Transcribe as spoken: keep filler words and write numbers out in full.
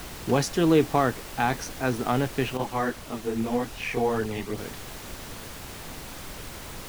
Westerleigh Park acts as the unofficial heart of the North Shore neighborhood.